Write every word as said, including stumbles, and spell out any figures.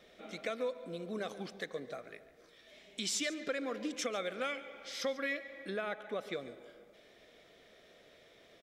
practicado ningún ajuste contable. Y siempre hemos dicho la verdad sobre la actuación.